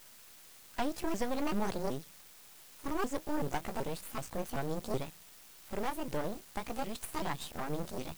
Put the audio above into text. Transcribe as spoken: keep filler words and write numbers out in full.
Aici urmează memoriei. Urmează unu dacă dorești să asculti o amintire. Urmează doi dacă dorești să lași o amintire.